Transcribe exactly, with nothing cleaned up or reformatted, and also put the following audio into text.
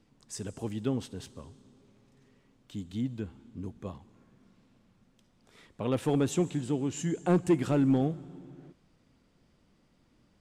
C'est la Providence, n'est-ce pas, qui guide nos pas. Par la formation qu'ils ont reçue intégralement,